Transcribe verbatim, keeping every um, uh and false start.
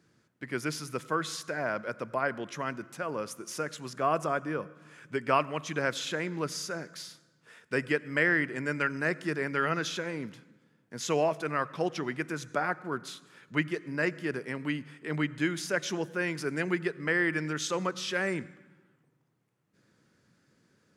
Because this is the first stab at the Bible trying to tell us that sex was God's ideal, that God wants you to have shameless sex. They get married and then they're naked and they're unashamed. And so often in our culture, we get this backwards. We get naked and we, and we do sexual things and then we get married and there's so much shame.